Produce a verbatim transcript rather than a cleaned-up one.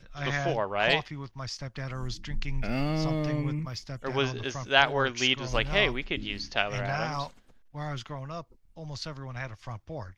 I before, had right? coffee with my stepdad, or was drinking um, something with my stepdad. Or was on the is front that where Lead was like, "Hey, up. we could use Tyler and Adams"? Now, where I was growing up, almost everyone had a front porch.